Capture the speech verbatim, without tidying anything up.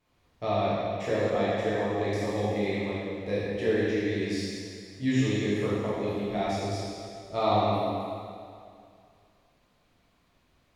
uh, trailer by trailer plays the whole game, like, that Jerry Jeudy is usually good for a couple of deep passes. Um